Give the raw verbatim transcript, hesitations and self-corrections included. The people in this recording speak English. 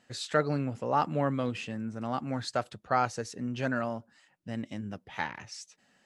struggling with a lot more emotions and a lot more stuff to process in general than in the past.